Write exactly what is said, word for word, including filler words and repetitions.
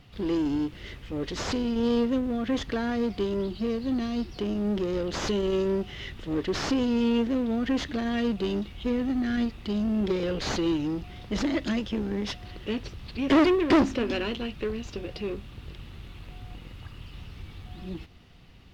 For to see the waters gliding, hear the nightingale sing. For to see the waters gliding, hear the nightingale sing. Is that like yours? That's, yeah, sing the rest of it. I'd like the rest of it too.